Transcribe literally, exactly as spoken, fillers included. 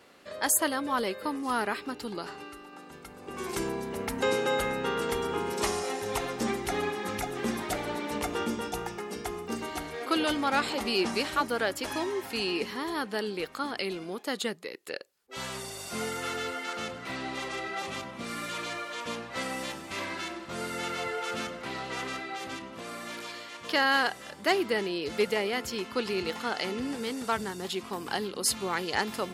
السلام عليكم ورحمة الله. كل المرحب بحضراتكم في هذا اللقاء المتجدد. كديدن بدايات كل لقاء من برنامجكم الأسبوعي أنتم